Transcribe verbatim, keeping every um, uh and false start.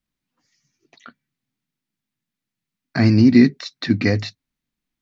I needed to get